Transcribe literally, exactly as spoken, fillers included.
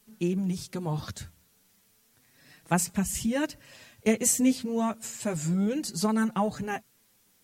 eben nicht gemocht. Was passiert? Er ist nicht nur verwöhnt, sondern auch naiv.